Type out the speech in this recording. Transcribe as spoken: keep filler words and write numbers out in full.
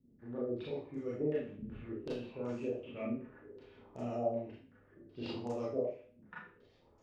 I'm going to talk to you again with this project that I'm, um, this is what I've got